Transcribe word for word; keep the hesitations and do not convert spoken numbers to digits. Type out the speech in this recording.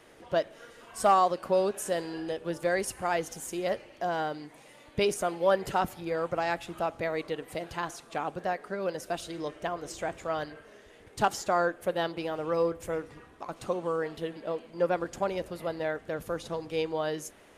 but saw all the quotes and was very surprised to see it um, based on one tough year. But I actually thought Barrie did a fantastic job with that crew, and especially look down the stretch run. Tough start for them being on the road for October into oh, November twentieth was when their, their first home game was.